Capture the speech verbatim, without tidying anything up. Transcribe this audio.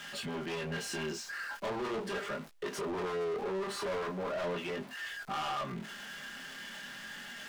this movie, and this is a little different. It's a little, a little slower, more elegant. Um,